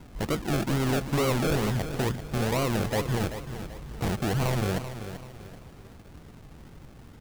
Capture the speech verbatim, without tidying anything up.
ก็มีมีมุกเดิมด้วยนะครับพูดหรือว่าเหมือนไปถูกของผีห้องเลย